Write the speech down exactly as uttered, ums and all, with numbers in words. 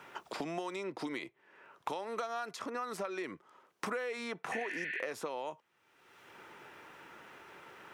굿모닝 구미, 건강한 천연살림 프레이 포잇에서